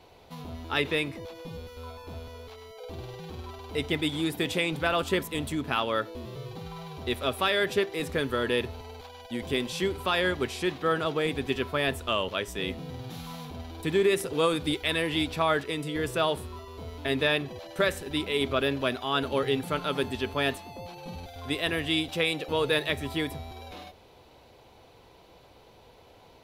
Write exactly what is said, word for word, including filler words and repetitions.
I think. It can be used to change battle chips into power. If a fire chip is converted, you can shoot fire, which should burn away the Digiplants. Oh, I see. To do this, load the energy charge into yourself, and then press the A button when on or in front of a Digiplant. The energy change will then execute.